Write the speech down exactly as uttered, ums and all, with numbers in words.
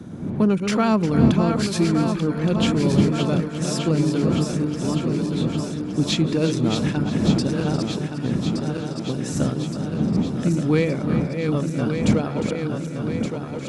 When a traveler talks to you perpetually about the splendors and wonders which he does not happen to have in place, beware of that traveler.